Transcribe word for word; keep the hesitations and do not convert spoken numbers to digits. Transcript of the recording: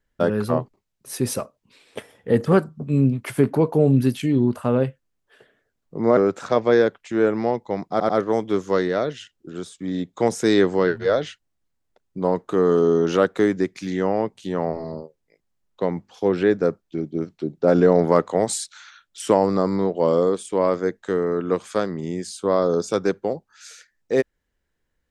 t'as D'accord. raison. C'est ça. Et toi, mm, tu fais quoi comme études ou travail? Moi, je travaille actuellement comme a- agent de voyage. Je suis conseiller voyage. Donc, euh, j'accueille des clients qui ont comme projet d'a- de- de- de- d'aller en vacances, soit en amoureux, soit avec euh, leur famille, soit euh, ça dépend.